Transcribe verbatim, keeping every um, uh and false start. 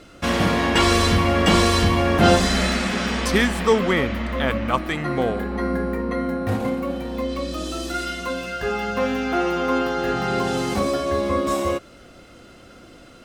'Tis the wind and nothing more.